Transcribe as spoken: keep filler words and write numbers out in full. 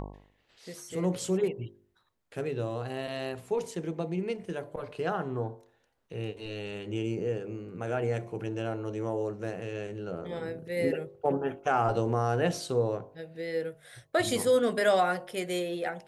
Sì, Sono sì. obsoleti, capito? Eh, forse probabilmente tra qualche anno eh, li- eh, magari ecco, prenderanno di nuovo il, ve- eh, No, è il- il- un vero. po' mercato, ma adesso È vero. Poi ci no. sono però anche dei,